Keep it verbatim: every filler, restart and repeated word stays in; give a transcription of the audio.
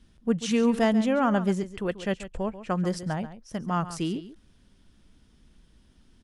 Would you venture on a visit to a church porch on this night, Saint Mark's Eve?